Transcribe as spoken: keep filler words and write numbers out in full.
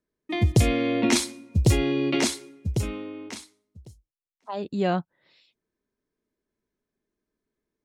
Weil ihr